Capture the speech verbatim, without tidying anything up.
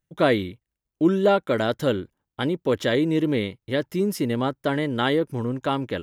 उकाई, उल्ला कडाथल आनी पचाई निरमे ह्या तीन सिनेमांत ताणें नायक म्हणून काम केलां.